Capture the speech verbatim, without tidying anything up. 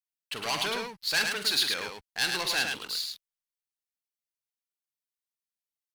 Toronto, San Francisco, and Los Angeles.